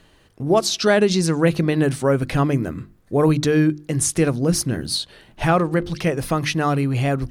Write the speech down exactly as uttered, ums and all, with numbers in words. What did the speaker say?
What strategies are recommended for overcoming them? What do we do instead of listeners? How to replicate the functionality we had with